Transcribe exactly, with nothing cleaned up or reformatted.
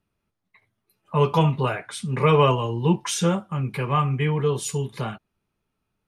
El complex revela el luxe en què van viure els sultans.